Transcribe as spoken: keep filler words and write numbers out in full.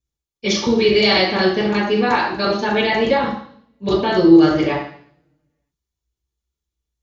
Eskubidea eta alternatiba gauza bera dira? Bota dugu batera.